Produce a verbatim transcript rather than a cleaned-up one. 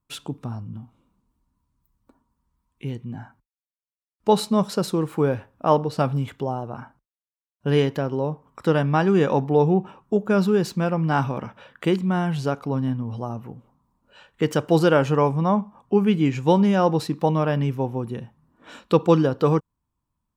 pannu. jedna. Po snoch sa surfuje, alebo sa v nich pláva. Lietadlo, ktoré maľuje oblohu, ukazuje smerom nahor, keď máš zaklonenú hlavu. Keď sa pozeráš rovno, uvidíš vlny alebo si ponorený vo vode. To podľa toho,